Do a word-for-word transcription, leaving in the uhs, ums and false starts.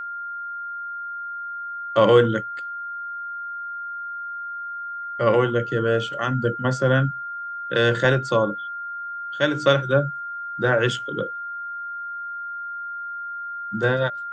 اقول لك اقول لك يا باشا، عندك مثلا آه، خالد صالح. خالد صالح ده ده عشق بقى. ده